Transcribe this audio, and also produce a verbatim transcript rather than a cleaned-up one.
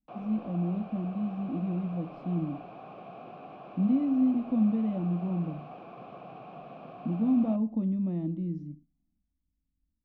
Ndizi ameweka ndizi iliyoiva chini. Ndizi iko mbele ya mgomba. Mgomba uko nyuma ya ndizi.